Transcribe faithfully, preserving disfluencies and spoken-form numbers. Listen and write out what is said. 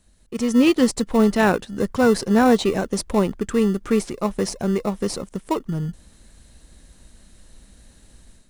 It is needless to point out the close analogy at this point between the priestly office and the office of the footman.